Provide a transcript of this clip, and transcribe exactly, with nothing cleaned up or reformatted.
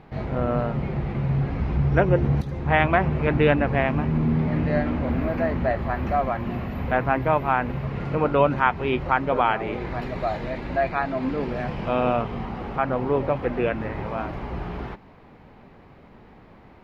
เออแล้วเงินแพงไหมเงินเดือนน่ะแพงไหมเงินเดือนผมไม่ได้แปดพันเก้าพันแปดพันเก้าพันแล้วมาโดนหักไปอีกพันกว่าบาทอีกพันกว่าบาทได้ค่านมลูกเลยเออค่านมลูกต้องเป็นเดือนเลยว่า